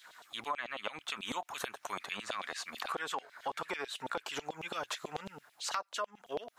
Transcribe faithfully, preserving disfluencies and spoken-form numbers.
이번에는 영 점 이오 퍼센트포인트 인상을 했습니다. 그래서 어떻게 됐습니까? 기준금리가 지금은 사 점 오?